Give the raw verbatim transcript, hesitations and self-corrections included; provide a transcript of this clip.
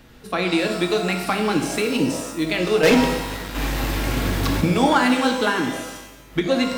five years because next five months savings you can do, right? No animal plans because it